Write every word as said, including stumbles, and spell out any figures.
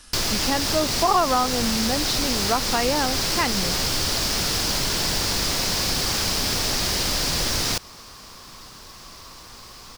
You can't go far wrong in mentioning Raphael, can you?